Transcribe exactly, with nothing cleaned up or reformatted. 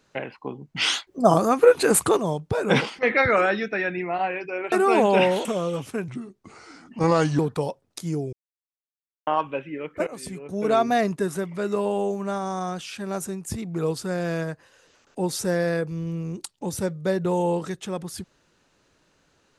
Francesco. No, da Francesco no, però... Mi cago, non aiuta gli animali. Però no, Francesco non aiuto chiunque. Vabbè, sì, l'ho capito, però sicuramente se vedo una scena sensibile o se, o se, mh, o se vedo che c'è la possibilità